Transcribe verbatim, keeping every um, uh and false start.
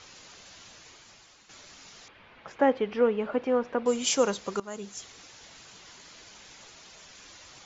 Кстати, Джой, я хотела с тобой еще раз поговорить.